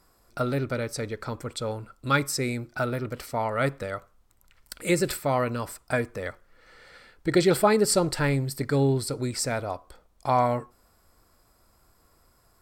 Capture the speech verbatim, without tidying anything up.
a little bit outside your comfort zone, might seem a little bit far out there. Is it far enough out there? Because you'll find that sometimes the goals that we set up are